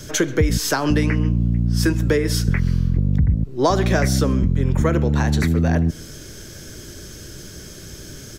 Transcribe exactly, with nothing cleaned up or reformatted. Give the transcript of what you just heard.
electric bass sounding synth bass. Logic has some incredible patches for that.